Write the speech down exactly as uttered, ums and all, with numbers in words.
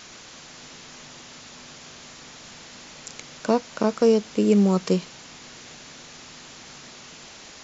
как какают бегемоты